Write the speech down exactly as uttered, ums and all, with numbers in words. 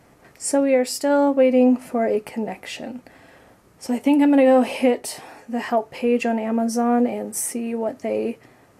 So we are still waiting for a connection. So I think I'm gonna go hit the help page on Amazon and see what they